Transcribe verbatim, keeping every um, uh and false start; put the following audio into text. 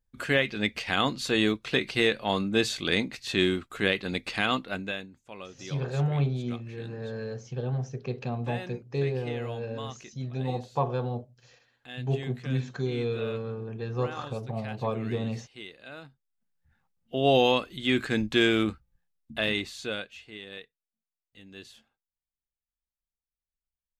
Create an account, so you'll click here on this link to create an account and then follow the Si vraiment on-screen il, instructions. euh, si vraiment c'est quelqu'un Then d'entêté, click here on euh, s'il demande Marketplace pas vraiment and you beaucoup plus can que either euh, les autres, browse the bon, on va lui donner categories ça. here, or you can do a search here in this